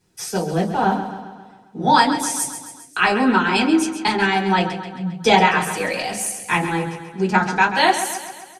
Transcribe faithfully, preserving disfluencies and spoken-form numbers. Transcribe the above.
slip up. Once I remind, and I'm like dead ass serious. I'm like, we talked about this.